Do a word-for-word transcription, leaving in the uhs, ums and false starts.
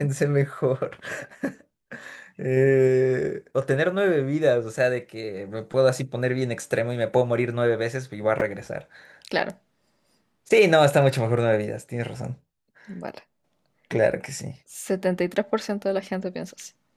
Sé mejor. Eh, o tener nueve vidas, o sea, de que me puedo así poner bien extremo y me puedo morir nueve veces y voy a regresar. Claro. Sí, no, está mucho mejor nueve vidas, tienes razón. Vale. Claro que sí. Setenta y tres por ciento de la gente piensa así.